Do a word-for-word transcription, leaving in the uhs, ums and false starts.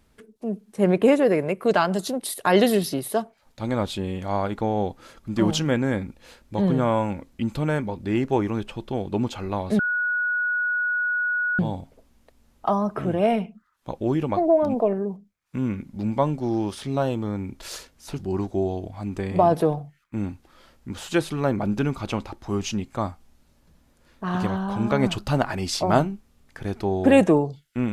좀 재밌게 해줘야 되겠네. 그거 나한테 좀 추- 알려줄 수 있어? 당연하지. 아, 이거 근데 어, 요즘에는 막 응, 그냥 인터넷 막 네이버 이런 데 쳐도 너무 잘 나와서 응, 응. 아, 음, 그래? 막 오히려 막 문, 성공한 걸로. 음, 문방구 슬라임은 설 모르고 한데 맞아. 음, 뭐 수제 슬라임 만드는 과정을 다 보여주니까 이게 막 건강에 아, 좋다는 어. 아니지만 그래도 그래도. 음,